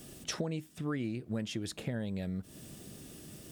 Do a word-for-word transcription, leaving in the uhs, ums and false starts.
twenty-three when she was carrying him.